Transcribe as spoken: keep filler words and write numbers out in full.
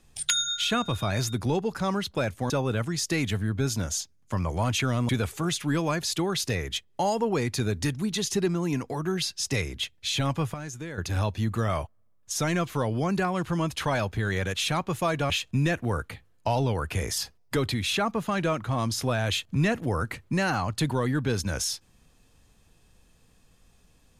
Shopify is the global commerce platform to sell at every stage of your business. From the launch your online to the first real-life store stage, all the way to the did we just hit a million orders stage, Shopify's there to help you grow. Sign up for a one dollar per month trial period at Shopify dot network, all lowercase. Go to shopify.com slash network now to grow your business.